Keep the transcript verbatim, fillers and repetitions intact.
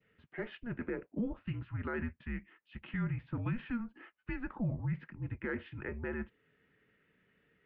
He's passionate about all things related to security solutions, physical risk mitigation and management.